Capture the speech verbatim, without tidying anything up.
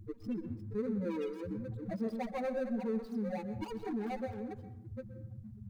As a gente está falando de gente que não é nada,